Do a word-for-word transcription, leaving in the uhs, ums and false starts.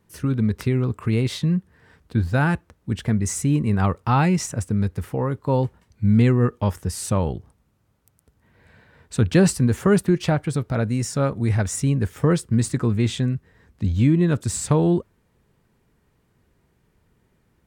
through the material creation to that which can be seen in our eyes as the metaphorical mirror of the soul. So just in the first two chapters of Paradiso, we have seen the first mystical vision, the union of the soul